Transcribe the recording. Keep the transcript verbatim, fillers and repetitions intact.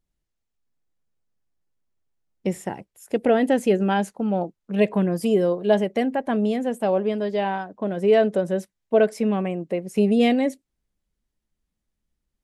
Exacto. Es que Provenza sí es más como reconocido. La setenta también se está volviendo ya conocida, entonces próximamente, si vienes,